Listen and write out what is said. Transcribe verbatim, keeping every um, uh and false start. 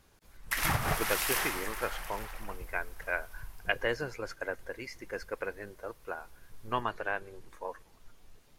Protecció Civil respon comunicant que, ateses les característiques que presenta el Pla, no emetrà l'informe.